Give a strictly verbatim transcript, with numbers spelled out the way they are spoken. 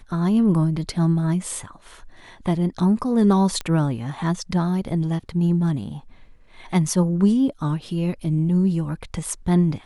I am going to tell myself that an uncle in Australia has died and left me money, and so we are here in New York to spend it.